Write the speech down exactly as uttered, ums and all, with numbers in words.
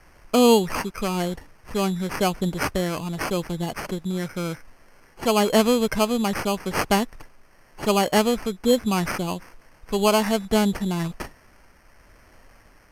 "Oh," she cried, throwing herself in despair on a sofa that stood near her. "Shall I ever recover my self-respect? Shall I ever forgive myself for what I have done tonight?"